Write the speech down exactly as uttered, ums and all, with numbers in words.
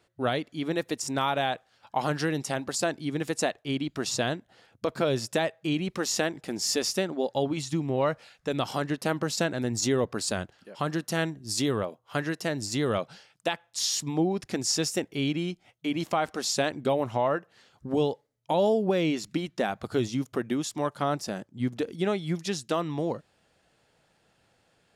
right? Even if it's not at one hundred ten percent, even if it's at eighty percent, because that eighty percent consistent will always do more than the one hundred ten percent and then zero percent. Yep. one hundred ten, zero, one hundred ten, zero. That smooth, consistent eighty, eighty-five percent going hard will always beat that because you've produced more content. You've, you know, you've just done more.